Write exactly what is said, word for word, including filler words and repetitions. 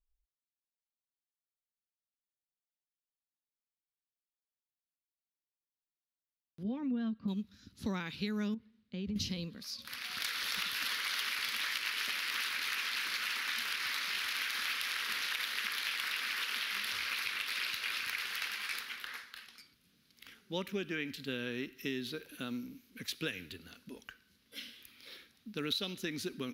Warm welcome for our hero, Aiden Chambers. What we're doing today is um, explained in that book. There are some things that won't